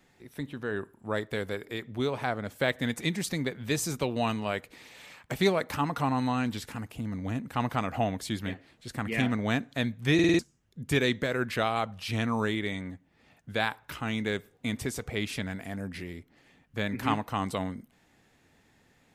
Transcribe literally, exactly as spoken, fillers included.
I think you're very right there that it will have an effect. And it's interesting that this is the one, like, I feel like Comic-Con Online just kind of came and went. Comic-Con at Home, excuse me, yeah. just kind of yeah. came and went. And this did a better job generating that kind of anticipation and energy than mm-hmm. Comic-Con's own